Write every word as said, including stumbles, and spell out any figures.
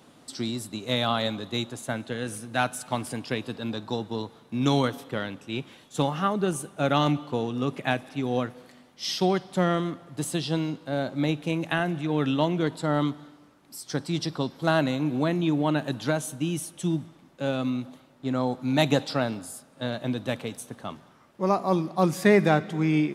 industries, the A I and the data centers, that's concentrated in the global north currently. So how does Aramco look at your short-term decision uh, making and your longer-term strategical planning when you want to address these two um, you know, mega trends uh, in the decades to come? Well, I'll, I'll say that we,